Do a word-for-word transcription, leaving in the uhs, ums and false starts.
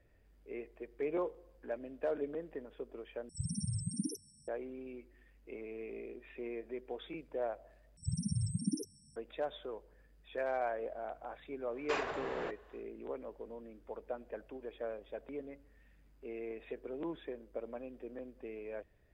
Este, pero lamentablemente nosotros ya ahí eh, se deposita rechazo ya a, a cielo abierto, este, y bueno, con una importante altura ya, ya tiene, eh, se producen permanentemente